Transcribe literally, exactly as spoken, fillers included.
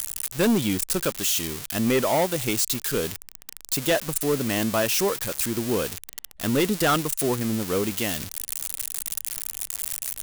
Then the youth took up the shoe, and made all the haste he could to get before the man by a short cut through the wood, and laid it down before him in the road again.